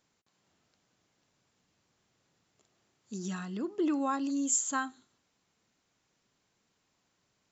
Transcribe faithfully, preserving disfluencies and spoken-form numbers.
я люблю алиса